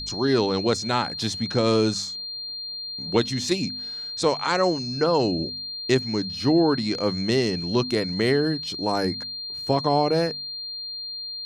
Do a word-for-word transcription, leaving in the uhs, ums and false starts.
what's real and what's not just because what you see. So I don't know if majority of men look at marriage like fuck all that